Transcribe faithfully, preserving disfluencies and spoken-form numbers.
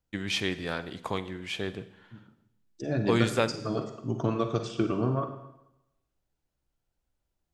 gibi bir şeydi yani. İkon gibi bir şeydi. O Yani ben yüzden sana bu konuda katılıyorum ama